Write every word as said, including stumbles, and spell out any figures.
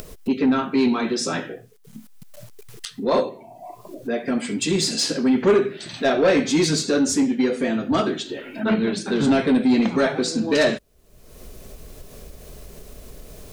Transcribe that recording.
he cannot be my disciple. Whoa. That comes from Jesus. When you put it that way, Jesus doesn't seem to be a fan of Mother's Day. I mean, there's there's not going to be any breakfast in bed